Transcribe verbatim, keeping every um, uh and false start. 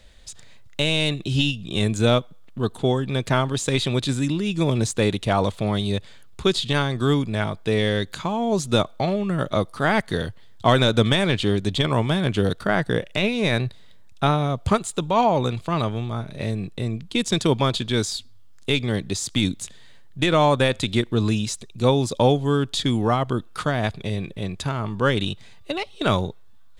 And he ends up recording a conversation, which is illegal in the state of California, puts Jon Gruden out there, calls the owner of Cracker, or the, the manager, the general manager of Cracker, and uh, punts the ball in front of him uh, and, and gets into a bunch of just ignorant disputes. Did all that to get released, goes over to Robert Kraft and, and Tom Brady. And, you know,